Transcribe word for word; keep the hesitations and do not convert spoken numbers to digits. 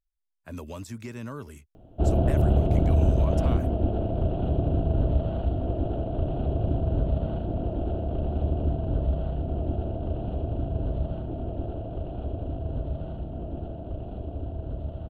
and the ones who get in early so everyone can go home on time.